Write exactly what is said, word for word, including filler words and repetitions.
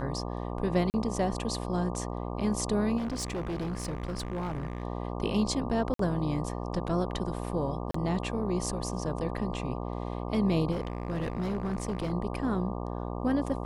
preventing disastrous floods, and storing and distributing surplus water. The ancient Babylonians developed to the full the natural resources of their country and made it what it may once again become, one of the